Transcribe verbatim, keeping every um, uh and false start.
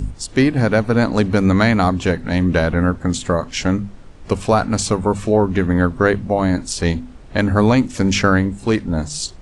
Speed had evidently been the main object aimed at in her construction, the flatness of her floor giving her great buoyancy, and her length ensuring fleetness.